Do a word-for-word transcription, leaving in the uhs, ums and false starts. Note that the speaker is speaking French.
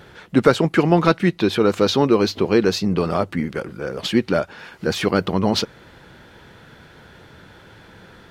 de façon purement gratuite sur la façon de restaurer la Sindona, puis ensuite la, la surintendance